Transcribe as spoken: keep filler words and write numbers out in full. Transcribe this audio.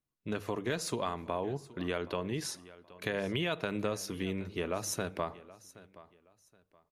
Ne forgesu ambaŭ, li aldonis, ke mi atendas vin je la sepa.